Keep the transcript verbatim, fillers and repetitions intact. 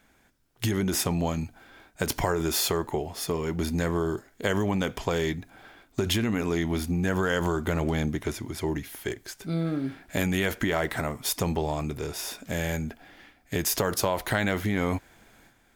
given to someone that's part of this circle. So it was never, everyone that played legitimately was never ever going to win because it was already fixed. Mm. And the F B I kind of stumble onto this, and it starts off kind of, you know,